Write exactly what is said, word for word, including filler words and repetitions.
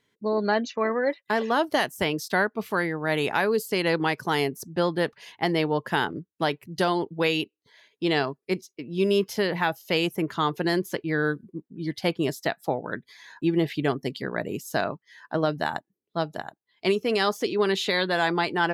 little nudge forward. I love that saying, start before you're ready. I always say to my clients, build it and they will come. Like, don't wait. You know, it's, you need to have faith and confidence that you're, you're taking a step forward, even if you don't think you're ready. So I love that. Love that. Anything else that you want to share that I might not have